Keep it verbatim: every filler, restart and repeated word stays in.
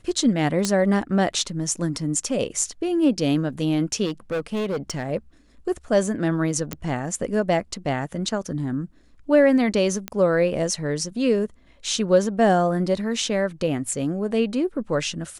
Kitchen matters are not much to Miss Linton's taste, being a dame of the antique brocaded type, with pleasant memories of the past that go back to Bath and Cheltenham, where in their days of glory as hers of youth, she was a belle and did her share of dancing with a due proportion of